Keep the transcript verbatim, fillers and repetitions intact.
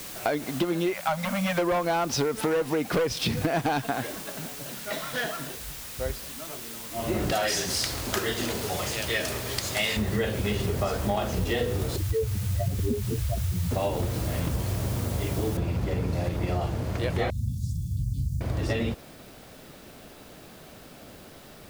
I'm giving you, I'm giving you the wrong answer for every question. On David's original point, yeah, and recognition of both Mike and Jet was involved, and he will be getting the A B I. Yep. Yep. Is any